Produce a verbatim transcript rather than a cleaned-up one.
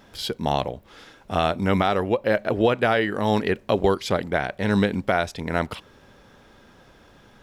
model. Uh, no matter what what diet you're on, it uh, works like that. Intermittent fasting, and I'm